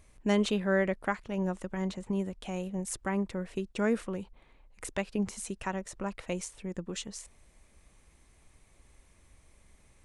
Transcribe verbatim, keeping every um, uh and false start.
Then she heard a crackling of the branches near the cave and sprang to her feet joyfully, expecting to see Kadok's black face through the bushes.